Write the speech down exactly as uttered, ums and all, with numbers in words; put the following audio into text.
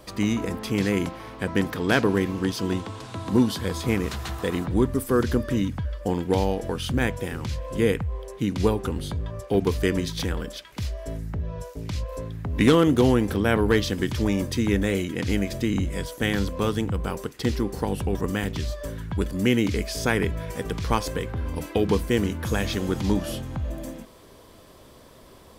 D and T N A have been collaborating recently, Moose has hinted that he would prefer to compete on Raw or SmackDown, yet he welcomes Obafemi's challenge. The ongoing collaboration between T N A and N X T has fans buzzing about potential crossover matches, with many excited at the prospect of Obafemi clashing with Moose.